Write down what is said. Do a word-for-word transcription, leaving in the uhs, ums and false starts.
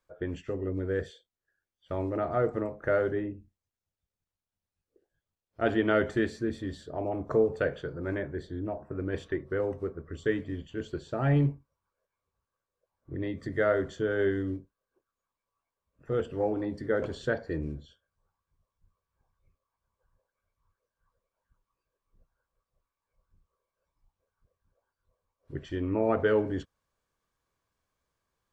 I've been struggling with this. So I'm going to open up Kodi. As you notice, this is I'm on Cortex at the minute. This is not for the Mystic build, but the procedure is just the same. We need to go to, first of all, we need to go to settings. Which in my build is